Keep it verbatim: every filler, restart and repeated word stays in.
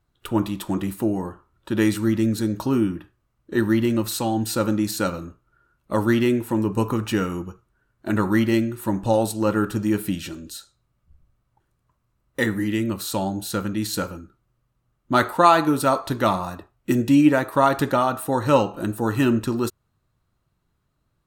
twenty twenty-four. Today's readings include a reading of Psalm seventy-seven, a reading from the book of Job, and a reading from Paul's letter to the Ephesians. A reading of Psalm seventy-seven. My cry goes out to God. Indeed, I cry to God for help and for him to listen.